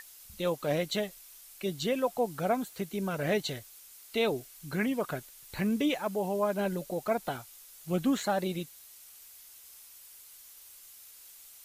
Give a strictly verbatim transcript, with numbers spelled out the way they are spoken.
તેઓ કહે છે કે જે લોકો ગરમ સ્થિતિમાં રહે છે તેઓ ઘણી વખત ઠંડી આબોહવાના લોકો કરતાં વધુ સારી રીતે